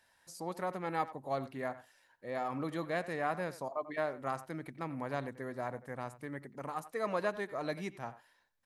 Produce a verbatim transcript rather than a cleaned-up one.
सोच रहा था, मैंने आपको कॉल किया। ए, हम लोग जो गए थे याद है सौरभ भैया, रास्ते में कितना मजा लेते हुए जा रहे थे, रास्ते में कितना, रास्ते का मजा तो एक अलग ही था।